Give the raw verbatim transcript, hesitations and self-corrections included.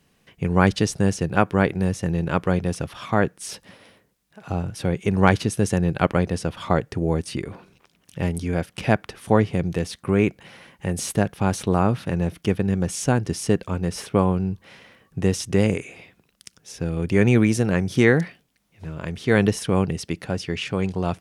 In righteousness and uprightness and in uprightness of hearts, uh, sorry, in righteousness and in uprightness of heart towards you. And you have kept for him this great and steadfast love, and have given him a son to sit on his throne this day. So the only reason I'm here, you know, I'm here on this throne is because you're showing love